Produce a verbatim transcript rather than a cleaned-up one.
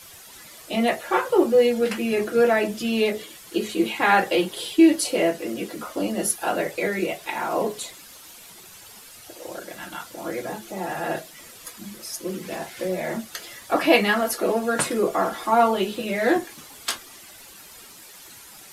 And it probably would be a good idea if you had a Q-tip and you could clean this other area out. But we're going to not worry about that. Just leave that there. Okay, now let's go over to our holly here.